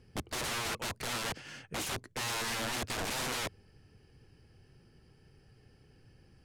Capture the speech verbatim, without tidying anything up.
Och